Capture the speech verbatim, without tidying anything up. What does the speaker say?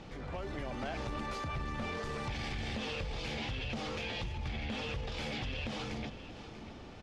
You can quote me on that.